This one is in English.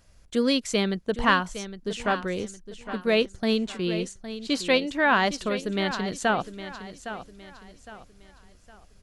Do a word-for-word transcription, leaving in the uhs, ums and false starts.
Julie examined the paths, the shrubberies, the great plane trees. She straightened her eyes towards the mansion itself.